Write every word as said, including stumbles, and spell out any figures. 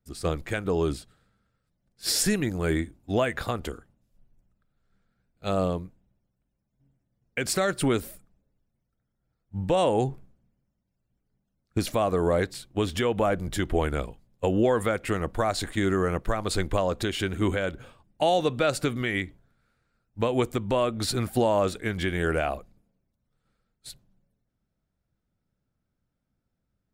the son. Kendall is seemingly like Hunter. Um, it starts with Bo, his father writes, was Joe Biden two point oh, a war veteran, a prosecutor, and a promising politician who had all the best of me, but with the bugs and flaws engineered out.